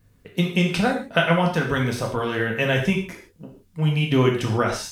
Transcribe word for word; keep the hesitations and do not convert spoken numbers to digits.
And, and can I, I wanted to bring this up earlier, and I think we need to address